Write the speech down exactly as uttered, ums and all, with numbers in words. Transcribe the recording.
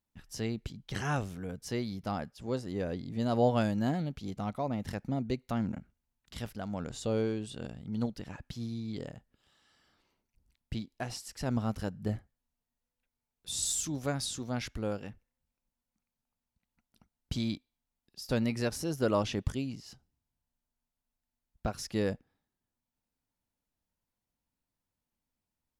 Puis grave, là, il est en, tu vois, il, il vient d'avoir un an, puis il est encore dans un traitement big time. Là. Greffe de la moelle osseuse, euh, immunothérapie. Euh, puis, asti que ça me rentrait dedans. Souvent, souvent, je pleurais. Puis, c'est un exercice de lâcher prise. Parce que